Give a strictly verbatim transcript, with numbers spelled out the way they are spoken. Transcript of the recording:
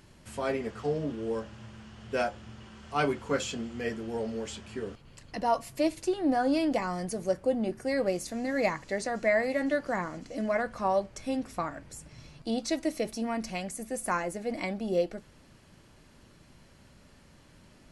fighting a Cold War that I would question made the world more secure. About fifty million gallons of liquid nuclear waste from the reactors are buried underground in what are called tank farms. Each of the fifty-one tanks is the size of an N B A